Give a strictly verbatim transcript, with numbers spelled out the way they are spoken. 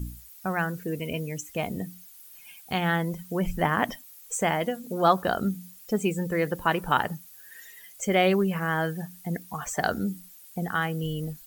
around food and in your skin. And with that said, welcome to season three of the Potty Pod. Today we have an awesome, and I mean